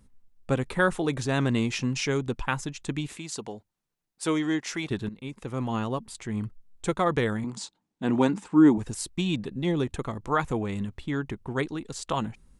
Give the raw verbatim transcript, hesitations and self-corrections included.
but a careful examination showed the passage to be feasible, so we retreated an eighth of a mile upstream, took our bearings, and went through with a speed that nearly took our breath away and appeared to greatly astonish